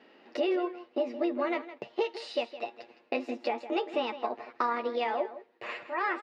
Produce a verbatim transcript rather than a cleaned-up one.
do is we want to pitch shift it. This is just an example. Audio,